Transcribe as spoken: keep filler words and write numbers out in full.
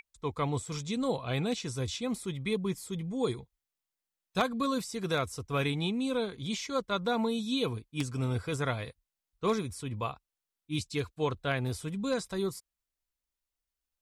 что кому суждено, а иначе зачем судьбе быть судьбою? Так было всегда от сотворения мира, еще от Адама и Евы, изгнанных из рая. Тоже ведь судьба. И с тех пор тайной судьбы остается